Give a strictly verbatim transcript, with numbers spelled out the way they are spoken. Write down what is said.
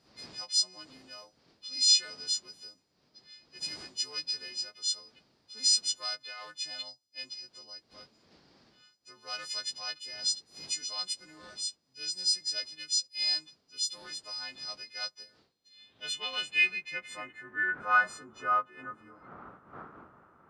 help someone you know, please share this with them. If you enjoyed today's episode, please subscribe to our channel and hit the like button. The Riderflex podcast features entrepreneurs, business executives, and the stories behind how they got there, as well as daily tips on career advice and job interviewing.